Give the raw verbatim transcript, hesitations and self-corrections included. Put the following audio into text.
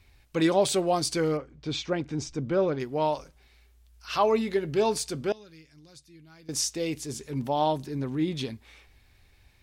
but he also wants to, to strengthen stability. Well, how are you going to build stability unless the United States is involved in the region?